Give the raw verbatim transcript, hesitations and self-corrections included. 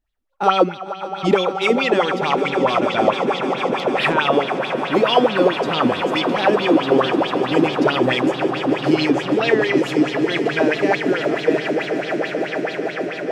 Um, you know, Amy and I were talking a lot about how we all know Tom Hanks. The Academy Award-winning Tom Hanks. He is hilarious. He's a great dramatic actor.